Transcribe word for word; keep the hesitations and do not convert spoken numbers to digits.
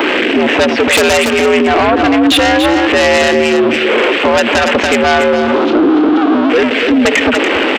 זה סוג של גילוי נאות, אני חושבת, אני קוראת את הפסטיבל בקסטרט.